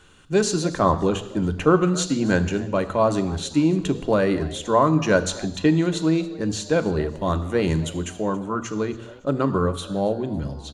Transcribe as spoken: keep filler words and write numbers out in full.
This is accomplished in the turbine steam engine by causing the steam to play in strong jets continuously and steadily upon vanes which form virtually a number of small windmills.